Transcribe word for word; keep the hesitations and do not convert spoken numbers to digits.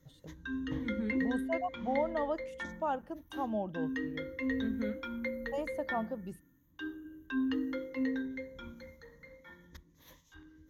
Hı hı. Buse de Bornova Küçük Park'ın tam orada oturuyor. Hı hı. Neyse kanka biz